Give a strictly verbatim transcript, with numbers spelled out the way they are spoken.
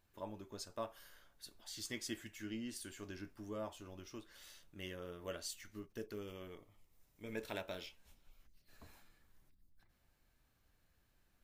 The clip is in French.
vraiment de quoi ça parle. Si ce n'est que c'est futuriste, sur des jeux de pouvoir, ce genre de choses. Mais euh, voilà, si tu peux peut-être euh, me mettre à la page.